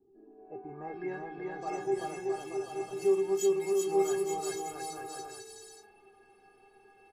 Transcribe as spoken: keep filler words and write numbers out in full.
Επιμέλεια, Γιώργος Γιώργος